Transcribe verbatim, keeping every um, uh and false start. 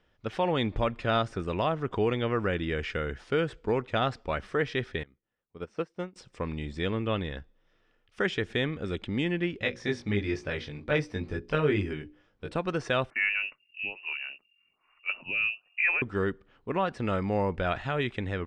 The following podcast is a live recording of a radio show first broadcast by Fresh F M with assistance from New Zealand On Air. Fresh F M is a community access media station based in Te Tauihu, the top of the South group would like to know more about how you can have a